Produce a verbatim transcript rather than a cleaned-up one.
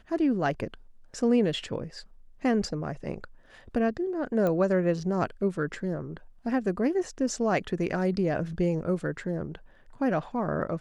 How do you like it? Selina's choice. Handsome, I think, but I do not know whether it is not over-trimmed. I have the greatest dislike to the idea of being over-trimmed, quite a horror of